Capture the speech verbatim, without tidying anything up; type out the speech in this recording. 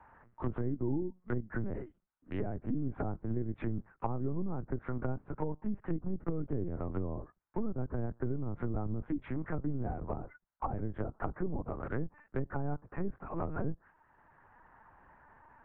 Kuzey Doğu ve Güney V I P misafirler için pavyonun arkasında sportif teknik bölge yer alıyor. Burada kayakların hazırlanması için kabinler var. Ayrıca takım odaları ve kayak test alanı